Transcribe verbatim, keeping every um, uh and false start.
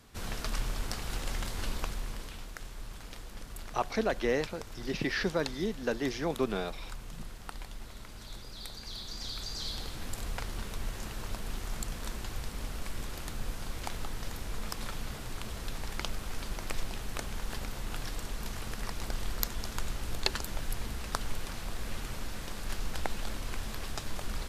Après la guerre, il est fait chevalier de la Légion d'honneur.